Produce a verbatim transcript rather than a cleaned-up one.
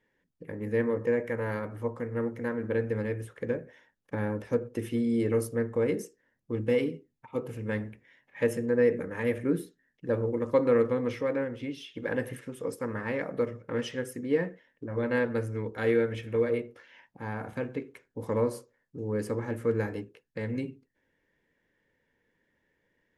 يعني زي ما قلت لك انا بفكر ان انا ممكن اعمل براند ملابس وكده، فتحط فيه راس مال كويس والباقي احطه في البنك، بحيث ان انا يبقى معايا فلوس. لو لا قدر الله المشروع ده ما مشيش، يبقى انا في فلوس اصلا معايا اقدر امشي نفسي بيها لو انا مزنوق. ايوه، مش اللي هو ايه، آه، افرتك وخلاص وصباح الفل عليك، فاهمني؟